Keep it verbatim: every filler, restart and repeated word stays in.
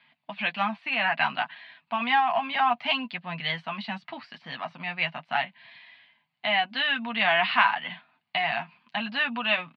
och försökt lansera det andra. Om jag, om jag tänker på en grej som känns positiv, alltså om jag vet att så här, eh, du borde göra det här. Eh, eller du borde